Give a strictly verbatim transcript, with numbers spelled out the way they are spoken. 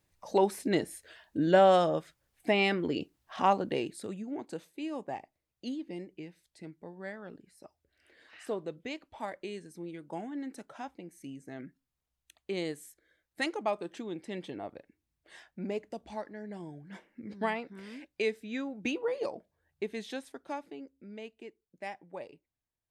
closeness, love, family, holiday. So you want to feel that, even if temporarily so. So the big part is, is when you're going into cuffing season, is think about the true intention of it. Make the partner known, right? Mm-hmm. If you be real, if it's just for cuffing, make it that way.